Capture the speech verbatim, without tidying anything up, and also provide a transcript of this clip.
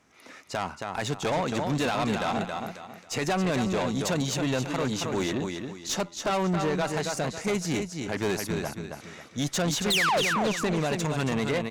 자, 자 아셨죠? 아셨죠? 이제 문제 나갑니다. 나갑니다. 재작년이죠. 이천이십일 년 팔월 이십오일 셧다운제가 사실상 폐지 발표됐습니다. 이천십일 년부터 십육 세 미만의 청소년에게